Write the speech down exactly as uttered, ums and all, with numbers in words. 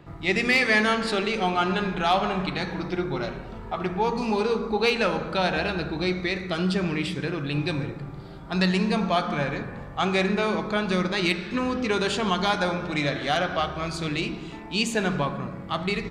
எதுவுமே வேணான்னு சொல்லி அவங்க அண்ணன் ராவணன் கிட்ட கொடுத்துட்டு போறாரு. அப்படி போகும்போது குகையில உட்காராரு. அந்த குகை பேர் தஞ்ச முனீஸ்வரர். ஒரு லிங்கம் இருக்கு. அந்த லிங்கம் பார்க்குறாரு. அங்க இருந்த உட்காந்தவர் தான் எட்நூத்தி இருபது வருஷம் மகாதவம் புரிகிறார். யாரை பார்க்கணும்னு சொல்லி ஈசனை பார்க்கணும். அப்படி இருக்கு